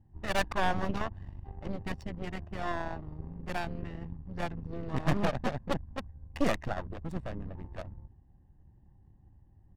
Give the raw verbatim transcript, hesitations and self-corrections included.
era comodo e mi piace dire che ho un grande giardino. Chi è Claudia? Cosa fai nella vita?